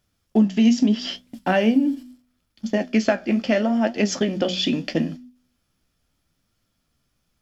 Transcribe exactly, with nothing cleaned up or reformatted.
und wies mich ein. Sie hat gesagt, im Keller hat es Rinderschinken.